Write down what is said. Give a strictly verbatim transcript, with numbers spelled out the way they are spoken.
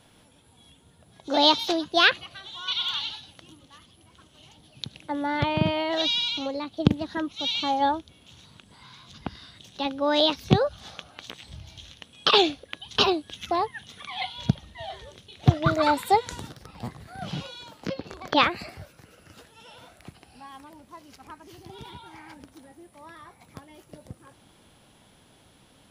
গৈ আছো এতিয়া আমাৰ মূলাখিনি এখন পথাৰ এতিয়া গৈ আছো গৈ আছো এতিয়া